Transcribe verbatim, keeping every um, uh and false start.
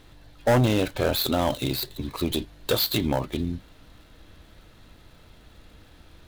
On-air personalities included Dusty Morgan,